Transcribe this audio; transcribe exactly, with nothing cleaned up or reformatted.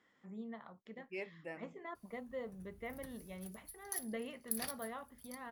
حزينة أو كده، جدًا. باحس إنها بجد بتعمل يعني باحس إن أنا اتضايقت إن أنا ضيّعت فيها